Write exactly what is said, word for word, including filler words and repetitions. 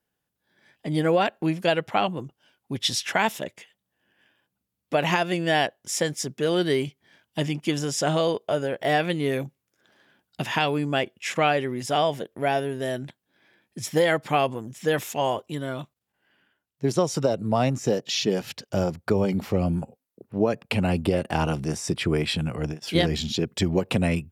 And you know what? We've got a problem, which is traffic. But having that sensibility, I think, gives us a whole other avenue of how we might try to resolve it rather than it's their problem, it's their fault, you know. There's also that mindset shift of going from what can I get out of this situation or this yep. relationship to what can I